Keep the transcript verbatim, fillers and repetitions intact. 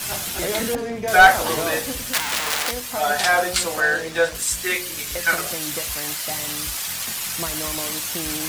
back a little bit. Uh, have it so where it doesn't stick and you can kind of different than my normal routine.